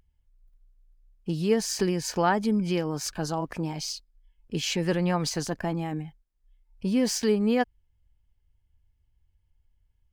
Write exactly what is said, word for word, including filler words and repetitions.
«Если сладим дело, — сказал князь, — еще вернемся за конями. Если нет,